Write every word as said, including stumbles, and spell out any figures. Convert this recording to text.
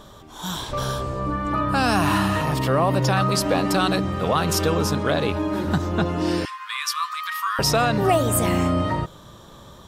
After all the time we spent on it, the wine still isn't ready. May as well leave it for our son. Razor.